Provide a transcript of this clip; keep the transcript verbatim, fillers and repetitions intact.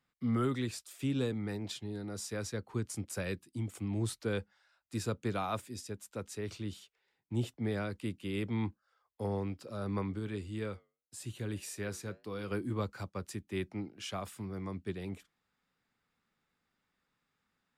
möglichst viele Menschen in einer sehr, sehr kurzen Zeit impfen musste. Dieser Bedarf ist jetzt tatsächlich nicht mehr gegeben und äh, man würde hier sicherlich sehr, sehr teure Überkapazitäten schaffen, wenn man bedenkt,